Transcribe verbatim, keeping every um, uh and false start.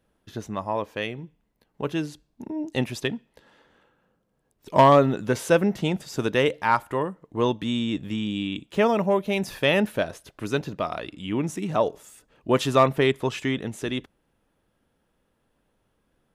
It's just in the Hall of Fame, which is mm, interesting. On the seventeenth, so the day after, will be the Carolina Hurricanes Fan Fest presented by U N C Health, which is on Fayetteville Street in City.